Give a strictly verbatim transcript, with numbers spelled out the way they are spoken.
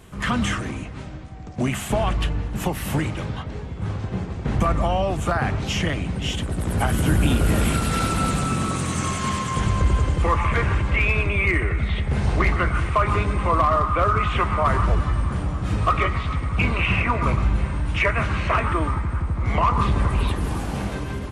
country. We fought for freedom. But all that changed after E-Day. For fifteen years, we've been fighting for our very survival against inhuman, genocidal monsters.